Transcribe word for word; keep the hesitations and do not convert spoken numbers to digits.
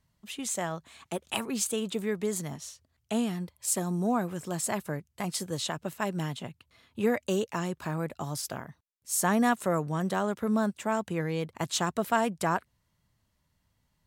helps you sell at every stage of your business and sell more with less effort thanks to the Shopify magic, your A I-powered all-star. Sign up for a one dollar per month trial period at Shopify dot com.